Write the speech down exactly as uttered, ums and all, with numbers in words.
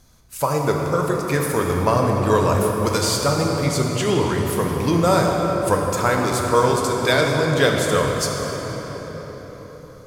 Find the perfect gift for the mom in your life with a stunning piece of jewelry from Blue Nile. From timeless pearls to dazzling gemstones,